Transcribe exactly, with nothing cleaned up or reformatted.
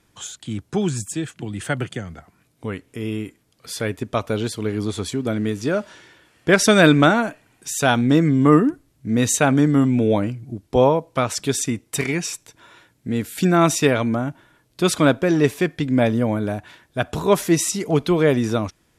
ce qui est positif pour les fabricants d'armes. Oui, et ça a été partagé sur les réseaux sociaux, dans les médias. Personnellement, ça m'émeut, mais ça m'émeut moins, ou pas, parce que c'est triste, mais financièrement, tout ce qu'on appelle l'effet Pygmalion, hein, la, la prophétie autoréalisante.